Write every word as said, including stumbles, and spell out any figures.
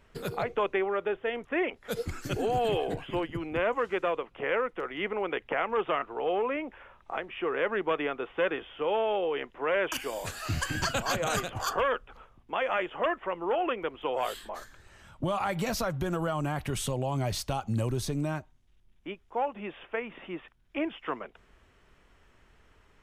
I thought they were the same thing. Oh, so you never get out of character even when the cameras aren't rolling? I'm sure everybody on the set is so impressed, Sean. My eyes hurt. My eyes hurt from rolling them so hard, Mark. Well, I guess I've been around actors so long I stopped noticing that. He called his face his instrument.